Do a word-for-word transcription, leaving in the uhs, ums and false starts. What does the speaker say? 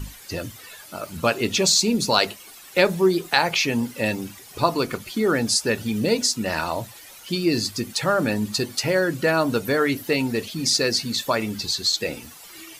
Tim. Uh, but it just seems like every action and public appearance that he makes now, he is determined to tear down the very thing that he says he's fighting to sustain.